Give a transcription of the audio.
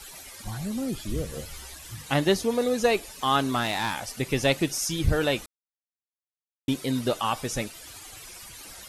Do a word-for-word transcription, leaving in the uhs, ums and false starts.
why am I here? And this woman was like on my ass because I could see her like in the office like,